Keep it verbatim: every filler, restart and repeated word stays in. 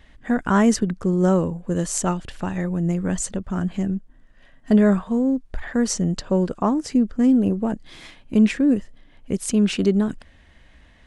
Her eyes would glow with a soft fire when they rested upon him, and her whole person told all too plainly what, in truth, it seemed she did not